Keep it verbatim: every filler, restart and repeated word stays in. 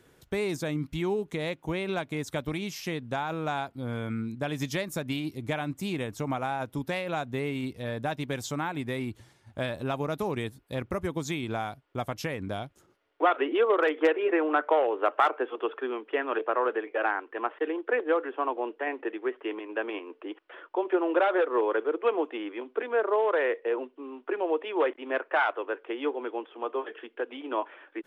spesa in più, che è quella che scaturisce dalla, ehm, dall'esigenza di garantire insomma la tutela dei eh, dati personali dei eh, lavoratori. È proprio così la, la faccenda? Guardi, io vorrei chiarire una cosa, a parte sottoscrivo in pieno le parole del Garante, ma se le imprese oggi sono contente di questi emendamenti, compiono un grave errore per due motivi. Un primo errore, eh, un, un primo motivo è di mercato, perché io come consumatore cittadino